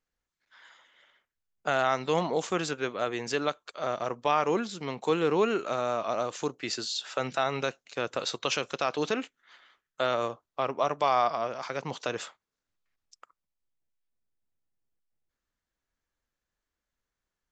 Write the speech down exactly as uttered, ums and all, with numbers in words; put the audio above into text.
آآ عندهم offers بيبقى بينزل لك آآ أربعة rolls، من كل roll آآ four pieces، فأنت عندك ت ستاشر قطعة total، آآ أرب أربع حاجات مختلفة.